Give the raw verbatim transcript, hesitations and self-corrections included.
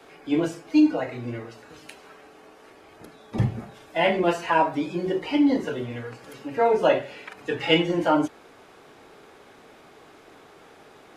You must think like a universe person. And you must have the independence of a universe person. If you're always like dependent on